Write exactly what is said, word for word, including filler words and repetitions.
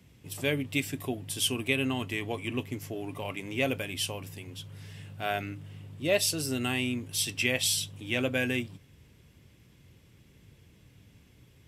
it's very difficult to sort of get an idea what you're looking for regarding the yellow belly side of things. Um, yes, as the name suggests, yellow belly.